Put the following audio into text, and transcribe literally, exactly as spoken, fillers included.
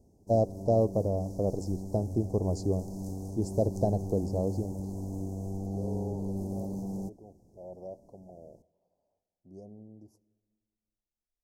adaptado para, para recibir tanta información y estar tan actualizado siempre? Yo, la verdad, como bien